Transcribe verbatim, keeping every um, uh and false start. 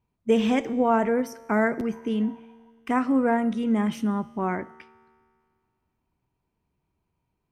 The headwaters are within Kahurangi National Park.